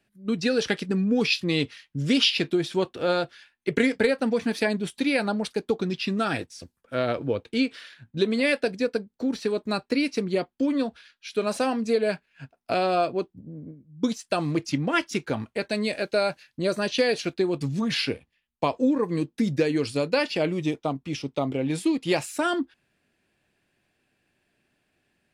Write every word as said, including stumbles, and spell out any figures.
ну, делаешь какие-то мощные вещи, то есть вот... И при, при этом, в общем, вся индустрия, она, можно сказать, только начинается. Э, вот. И для меня это где-то в курсе вот на третьем я понял, что на самом деле э, вот быть там математиком, это не, это не означает, что ты вот выше по уровню, ты даешь задачи, а люди там пишут, там реализуют. Я сам